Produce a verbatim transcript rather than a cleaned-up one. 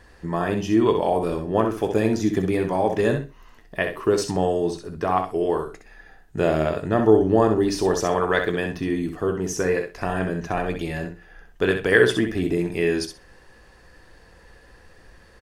Remind you of all the wonderful things you can be involved in at chris moles dot org. The number one resource I want to recommend to you, you've heard me say it time and time again, but it bears repeating, is